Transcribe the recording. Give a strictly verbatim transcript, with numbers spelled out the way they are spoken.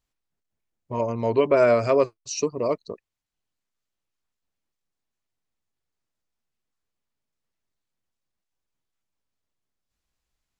ما هو الموضوع بقى هوس الشهرة اكتر.